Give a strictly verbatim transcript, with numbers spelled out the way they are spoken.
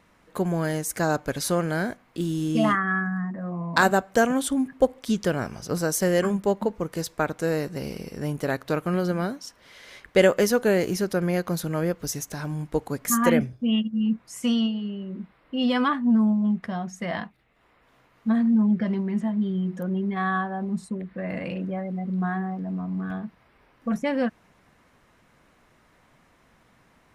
cómo es cada persona y Claro. adaptarnos un poquito nada más, o sea, ceder un poco porque es parte de, de- de interactuar con los demás, pero eso que hizo tu amiga con su novia, pues sí estaba un poco Ay, extremo. sí, sí. Y ya más nunca, o sea, más nunca, ni un mensajito, ni nada, no supe de ella, de la hermana, de la mamá. Por cierto,